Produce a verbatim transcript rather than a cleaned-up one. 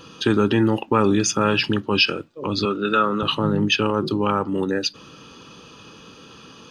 تعدادی نقل بر روی سرش می پاشد. آزاده درون خانه می شود و بر مونس